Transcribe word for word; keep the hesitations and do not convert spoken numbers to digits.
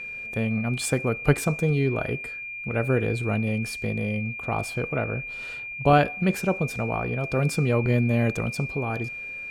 thing. I'm just like, look, pick something you like, whatever it is, running, spinning, CrossFit, whatever, but mix it up once in a while, you know, throw in some yoga in there, throw in some Pilates.